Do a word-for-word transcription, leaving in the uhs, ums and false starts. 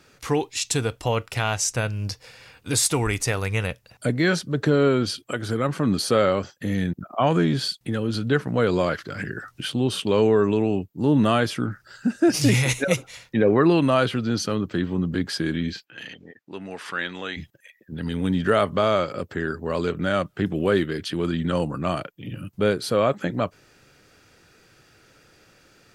approach to the podcast and the storytelling in it? I guess because, like I said, I'm from the South, and all these, you know, there's a different way of life down here. Just a little slower, a little, little nicer. you, know, you know, we're a little nicer than some of the people in the big cities, and a little more friendly. And I mean, when you drive by up here where I live now, people wave at you, whether you know them or not, you know. But so I think my